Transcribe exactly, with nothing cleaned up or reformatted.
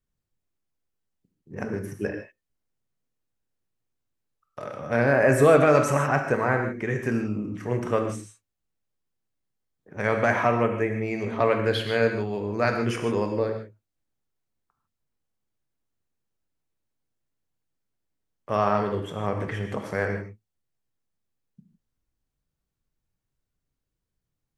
يعني لا. انا اذواق بقى، انا بصراحه قعدت معاه كرهت الفرونت خالص. هيقعد بقى يحرك ده يمين ويحرك ده شمال، والواحد ملوش خلق والله. اه عملوا بصراحه ابلكيشن تحفه يعني.